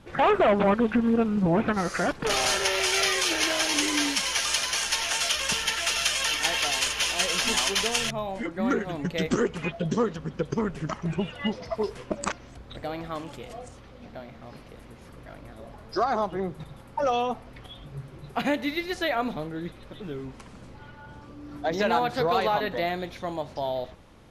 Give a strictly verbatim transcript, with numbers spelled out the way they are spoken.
Hello, why did you need a voice on our trip? We're going home, we're going home, okay? We're going home, kids. We're going home, kids. We're going home. Dry humping. Hello. Did you just say I'm hungry? Hello. I you said know I'm I took a lot humping. of damage from a fall.